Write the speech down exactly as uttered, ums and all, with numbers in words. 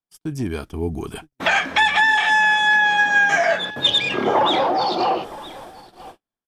девяносто девятого года.